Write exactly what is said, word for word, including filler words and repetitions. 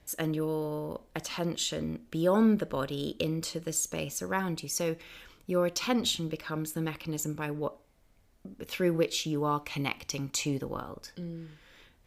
and your attention beyond the body into the space around you. So your attention becomes the mechanism by what through which you are connecting to the world. Mm.